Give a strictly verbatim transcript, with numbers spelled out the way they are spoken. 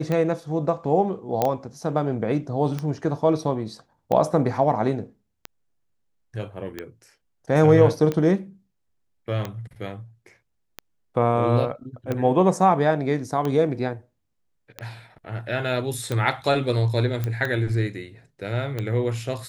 شايل نفسه فوق الضغط، وهو وهو انت تسأل بقى من بعيد، هو ظروفه مش كده خالص، هو بيس هو اصلا بيحور علينا. يا نهار ابيض. فاهم هي تمام. وصلته ليه؟ فاهم فاهم. والله. فالموضوع ده صعب يعني، جاي صعب جامد يعني. انا بص معاك قلبا وقالبا في الحاجه اللي زي دي، تمام، اللي هو الشخص